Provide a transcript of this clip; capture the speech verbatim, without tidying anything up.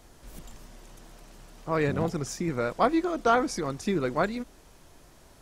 Oh yeah, no one's gonna see that. Why have you got a diver suit on too? Like, why do you...